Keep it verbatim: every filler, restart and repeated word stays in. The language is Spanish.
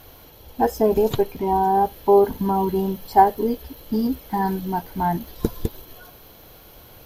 La serie fue creada por Maureen Chadwick y Anne McManus.